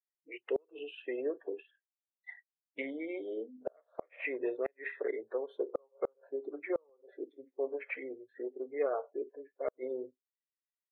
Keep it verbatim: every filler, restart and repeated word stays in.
de todos os filtros e das faixilhas, né, de freio. Então você troca filtro de óleo, filtro de combustível, filtro de ar, filtro de cabine,